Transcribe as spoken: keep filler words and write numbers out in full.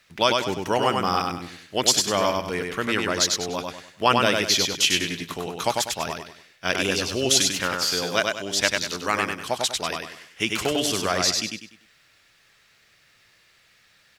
A bloke called Brian Martin wants to grow up and be a premier race caller. One day gets the opportunity to call a Cox Plate. Uh, he has a horse he can't sell. That horse happens to run in a Cox Plate. He calls the race. It,